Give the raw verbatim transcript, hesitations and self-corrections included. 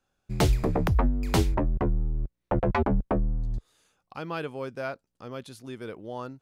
I might avoid that. I might just leave it at one.